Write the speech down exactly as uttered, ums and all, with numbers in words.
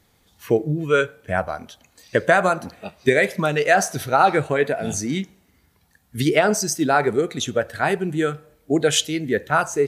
vor Uwe Perband. Herr Perband, direkt meine erste Frage heute an ja. Sie. Wie ernst ist die Lage wirklich? Übertreiben wir oder stehen wir tatsächlich